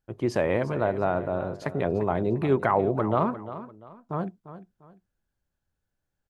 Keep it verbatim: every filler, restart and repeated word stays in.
chia sẻ với lại là, là xác nhận lại những cái yêu cầu của mình đó. Đó.